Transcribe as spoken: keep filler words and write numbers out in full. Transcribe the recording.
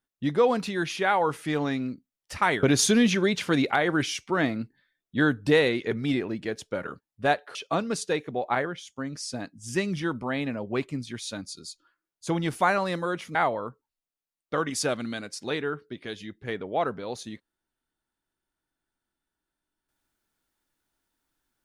You go into your shower feeling tired, but as soon as you reach for the Irish Spring, your day immediately gets better. That unmistakable Irish Spring scent zings your brain and awakens your senses. So when you finally emerge from the shower, thirty-seven minutes later, because you pay the water bill, so you